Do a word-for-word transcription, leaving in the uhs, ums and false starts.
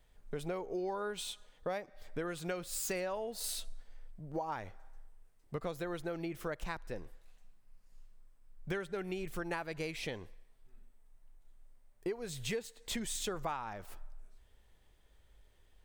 There's no oars, right? There was no sails. Why? Because there was no need for a captain. There's no need for navigation. It was just to survive.